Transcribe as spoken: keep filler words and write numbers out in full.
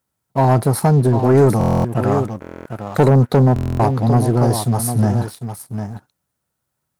ああ、じゃあさんじゅうごユーロだったら、トロントのバーと同じぐらいしますね。